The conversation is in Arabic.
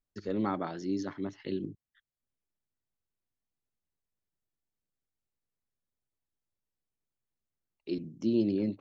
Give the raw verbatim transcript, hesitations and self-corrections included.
كريم عبد العزيز، احمد حلمي. اديني انت.